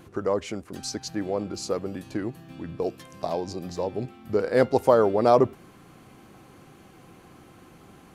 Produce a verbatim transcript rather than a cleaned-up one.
production from sixty-one to seventy-two. We built thousands of them. The amplifier went out of